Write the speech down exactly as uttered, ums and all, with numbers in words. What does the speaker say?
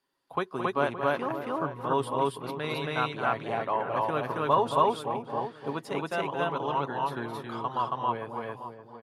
quickly, quickly but, but I feel, feel for most, most, most may, may not be I P A at all. I feel like for most, most people, it would take, it would take them a little bit longer to come up with